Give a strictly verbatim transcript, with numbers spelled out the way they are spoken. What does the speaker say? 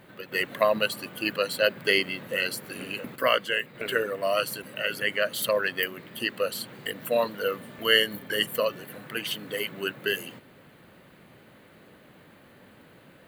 But they promised to keep us updated as the project materialized, and as they got started, they would keep us informed of when they thought the completion date would be.